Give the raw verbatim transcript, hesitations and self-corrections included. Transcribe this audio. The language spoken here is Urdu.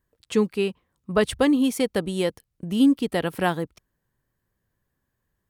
چونکہ بچپن ہی سے طبیعت دین کی طرف راغب تھی۔